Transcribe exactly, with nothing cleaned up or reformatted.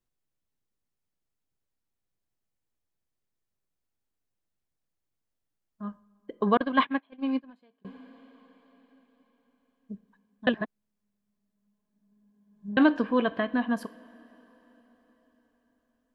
آه، وبرضه لأحمد حلمي ميدو مشاكل. أيام الطفولة بتاعتنا وإحنا صغ